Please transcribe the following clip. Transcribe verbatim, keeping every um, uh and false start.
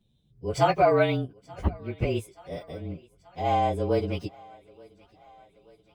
We'll talk about running your pace uh, and as a way to make it